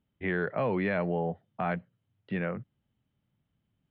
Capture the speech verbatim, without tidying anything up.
hear, oh yeah, well, I, you know,